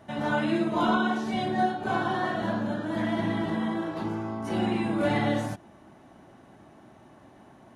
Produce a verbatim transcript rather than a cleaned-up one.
And are you washed in the blood of the Lamb? Do you rest?